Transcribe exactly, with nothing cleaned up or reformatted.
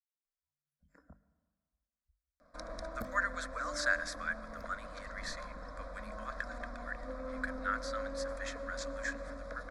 The porter was well satisfied with the money he had received, but when he ought to have departed, he could not summon sufficient resolution for the purpose.